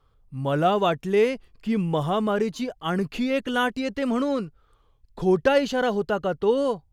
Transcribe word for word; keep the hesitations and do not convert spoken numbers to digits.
मला वाटले की महामारीची आणखी एक लाट येते म्हणून. खोटा इशारा होता का तो?